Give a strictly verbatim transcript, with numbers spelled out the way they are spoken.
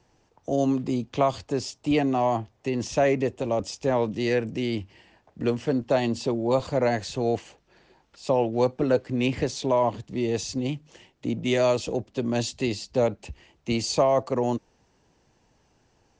om die klagtes teen haar ten syde te laat stel deur die Bloemfonteinse Hooggeregshof sal hopelik nie geslaagd wees nie. Die D A is optimisties dat die saak rond